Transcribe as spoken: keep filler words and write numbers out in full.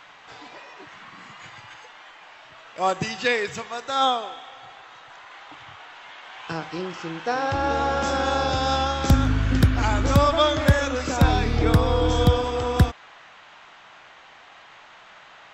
Oh, D J, isa pa daw. Aking sinta, ano bang meron sa'yo?